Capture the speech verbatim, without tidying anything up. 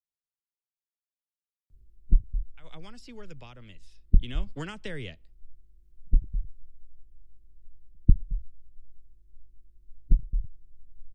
I, I want to see where the bottom is. You know, we're not there yet.